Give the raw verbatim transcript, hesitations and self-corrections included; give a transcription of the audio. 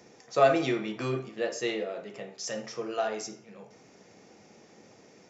so I mean it will be good if let's say uh they can centralize it you know